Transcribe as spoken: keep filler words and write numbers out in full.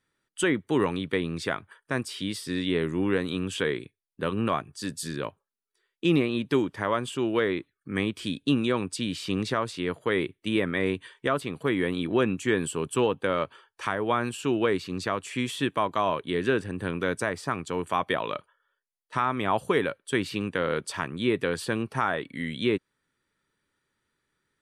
最不容易被影响，但其实也如人饮水，冷暖自知哦。一年一度，台湾数位媒体应用暨行销协会 D M A 邀请会员以问卷所做的台湾数位行销趋势报告，也热腾腾的在上周发表了。它描绘了最新的产业的生态与业